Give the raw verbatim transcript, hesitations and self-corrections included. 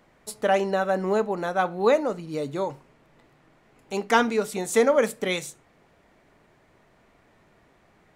trae nada nuevo, nada bueno, diría yo. En cambio, si en Xenoverse tres